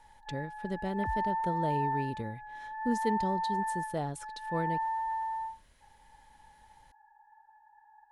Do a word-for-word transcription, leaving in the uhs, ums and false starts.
for the benefit of the lay reader, whose indulgence is asked for an